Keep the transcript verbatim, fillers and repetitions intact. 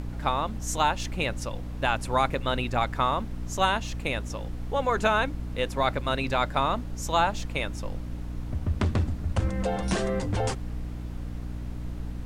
com slash cancel. That's rocketmoney.com slash cancel. One more time, it's rocketmoney.com slash cancel.